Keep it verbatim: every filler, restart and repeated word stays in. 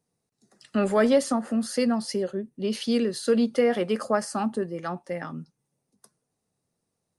On voyait s'enfoncer dans ces rues les files solitaires et décroissantes des lanternes.